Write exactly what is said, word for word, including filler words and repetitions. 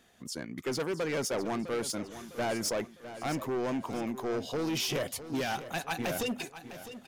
in, because everybody has that one person that is like, I'm cool, I'm cool, I'm cool. Holy shit! Yeah, I, I, yeah. I think I think